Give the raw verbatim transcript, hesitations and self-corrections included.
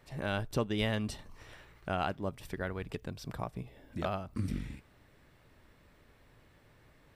uh, till the end. Uh, I'd love to figure out a way to get them some coffee. Yeah. Uh,